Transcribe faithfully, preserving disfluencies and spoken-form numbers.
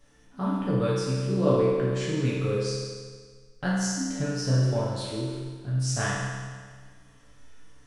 Afterwards, he flew away to a shoemaker's and set himself on his roof and sang.